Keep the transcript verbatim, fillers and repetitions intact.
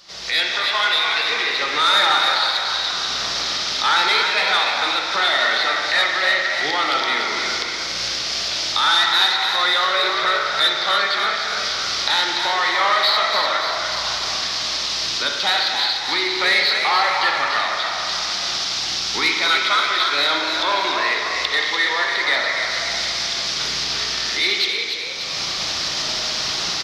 In performing the duties of my office, I need the help and the prayers of every one of you. I ask for your encouragement and for your support. The tasks we face are difficult. We can accomplish them only if we work together. Each